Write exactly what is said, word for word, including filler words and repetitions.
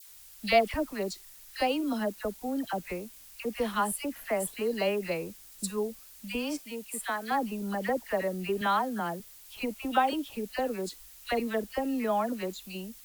ਬੈਠਕ ਵਿੱਚ ਕਈ ਮਹੱਤਵਪੂਰਨ ਅਤੇ ਇਤਿਹਾਸਿਕ ਫੈਸਲੇ ਲਏ ਗਏ ਜੋ ਦੇਸ਼ ਦੇ ਕਿਸਾਨਾਂ ਦੀ ਮਦਦ ਕਰਨ ਦੇ ਨਾਲ ਨਾਲ ਖੇਤੀਬਾੜੀ ਖੇਤਰ ਵਿੱਚ ਪਰਿਵਰਤਨ ਲਿਆਉਣ ਵਿੱਚ ਵੀ